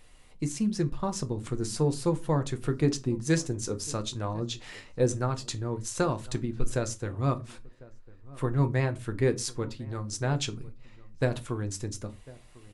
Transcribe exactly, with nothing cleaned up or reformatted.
It seems impossible for the soul so far to forget the existence of such knowledge as not to know itself to be possessed thereof. For no man forgets what he knows naturally, that, for instance, the